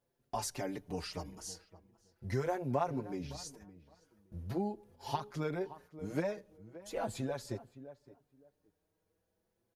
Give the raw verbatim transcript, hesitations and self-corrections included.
askerlik borçlanması. Gören var mı mecliste? Bu hakları ve siyasiler seçti.